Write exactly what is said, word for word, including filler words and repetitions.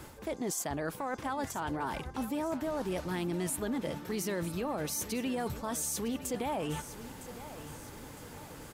Fitness center for a Peloton ride. Availability at Langham is limited. Reserve your Studio Plus suite today.